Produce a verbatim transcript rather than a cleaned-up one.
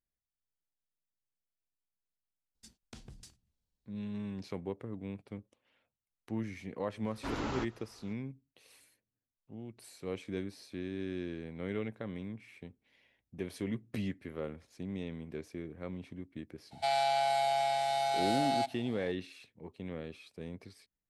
Hum, isso é uma boa pergunta. Puxa, eu acho que meu artista favorito, assim. Putz, eu acho que deve ser. Não ironicamente. Deve ser o Lil Peep, velho. Sem meme. Deve ser realmente o Lil Peep, assim. Ou o Kanye West. Ou o Kanye West. Tá entre.